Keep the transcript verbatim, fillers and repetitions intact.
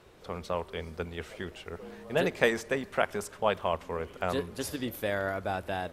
turns out in the near future. In just, any case, they practice quite hard for it. And just, just to be fair about that,